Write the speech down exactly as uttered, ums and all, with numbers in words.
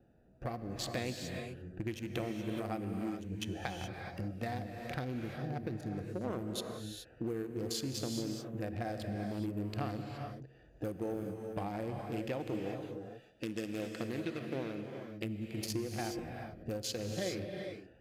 probably spanking because you don't even know how to use what you have. And that kind of happens in the forums where you'll see someone that has more money than time. They'll go and buy a Delta Wolf, and then they'll come into the forum, and you can see it happen. They'll say, hey,